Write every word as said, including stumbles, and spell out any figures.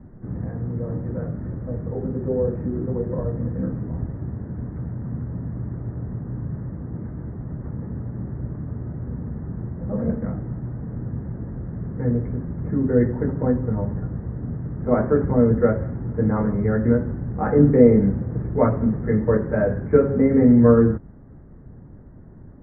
And we argue that that's opened the door to the waiver argument in response. Okay. I'm going to make two very quick points, and I'll. So I first want to address the nominee argument. Uh, in Bain, the Washington Supreme Court said just naming M E R S